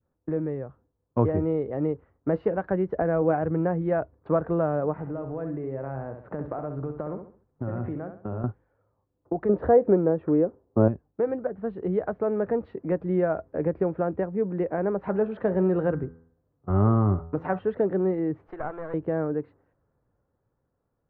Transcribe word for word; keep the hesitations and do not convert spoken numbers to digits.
لو ميور يعني يعني ماشي على قضيه انا واعر منها، هي تبارك الله واحد لافوا اللي راه كانت في عرب زغوطانو في الفينال آه. وكنت خايف منها شويه وي مي من بعد فاش هي اصلا ما كانتش قالت لي قالت لهم في الانترفيو بلي انا ما صحابلاش واش كنغني الغربي اه ما صحابش واش كنغني ستيل امريكان وداكشي.